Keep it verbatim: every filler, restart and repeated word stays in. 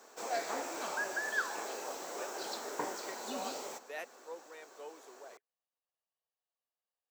That program goes away.